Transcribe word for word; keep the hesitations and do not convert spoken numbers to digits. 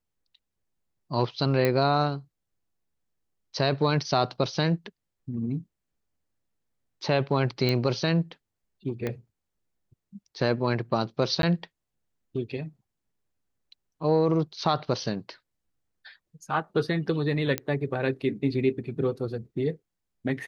Option रहेगा छह point सात परसेंट, हम्म। छह पॉइंट तीन परसेंट, ठीक है। छह पॉइंट पाँच परसेंट ठीक है। और सात परसेंट। सात परसेंट तो मुझे नहीं लगता कि भारत की इतनी जीडीपी की ग्रोथ हो सकती है।